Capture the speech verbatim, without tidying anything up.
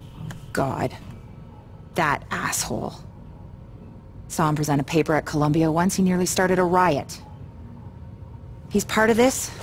God. That asshole. Saw him present a paper at Columbia once, he nearly started a riot. He's part of this?